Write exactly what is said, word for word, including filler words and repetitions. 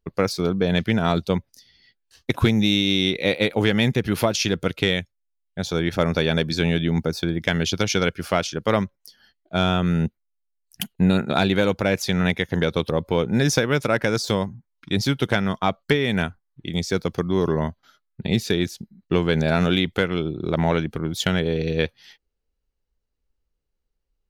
il prezzo del bene più in alto, e quindi è, è ovviamente più facile perché adesso devi fare un tagliando, hai bisogno di un pezzo di ricambio eccetera eccetera, è più facile, però um, non, a livello prezzi non è che è cambiato troppo. Nel Cybertruck adesso innanzitutto che hanno appena iniziato a produrlo nei States, lo venderanno lì per la mole di produzione e